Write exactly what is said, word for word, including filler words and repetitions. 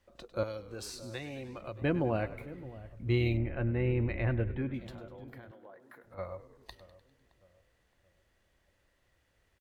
uh, this name Abimelech being a name and a duty title, kind of like uh,